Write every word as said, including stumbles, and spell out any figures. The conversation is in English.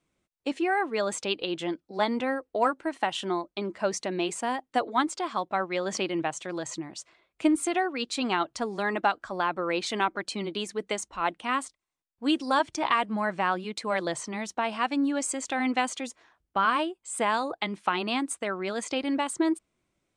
If you're a real estate agent, lender, or professional in Costa Mesa that wants to help our real estate investor listeners, consider reaching out to learn about collaboration opportunities with this podcast. We'd love to add more value to our listeners by having you assist our investors buy, sell, and finance their real estate investments.